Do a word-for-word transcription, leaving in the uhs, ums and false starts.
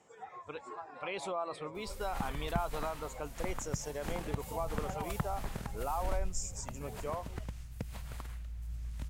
Pre preso alla sprovvista, ammirato da tanta scaltrezza e seriamente preoccupato per la sua vita, Lawrence si ginocchiò